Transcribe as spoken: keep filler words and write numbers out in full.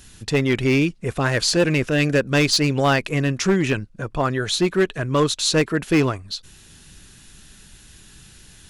continued he, if I have said anything that may seem like an intrusion upon your secret and most sacred feelings.